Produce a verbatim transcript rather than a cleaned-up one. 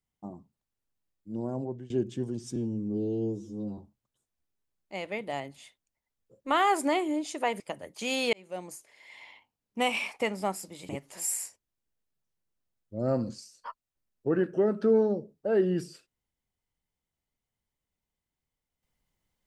Ah, não é um objetivo em si mesmo. É verdade. Mas, né, a gente vai ver cada dia e vamos, né, tendo os nossos objetivos. Vamos. Por enquanto, é isso.